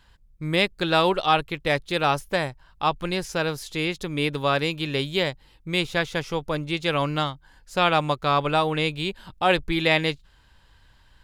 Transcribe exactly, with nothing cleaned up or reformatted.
में cloud architecture आस्तै अपने सर्वस्रेश्ठ मेदवारें गी लेइयै म्हेशा शशोपंज च रौह्‌न्नां; साढ़ा मकाबला उ'नें गी हड़पी लैने च...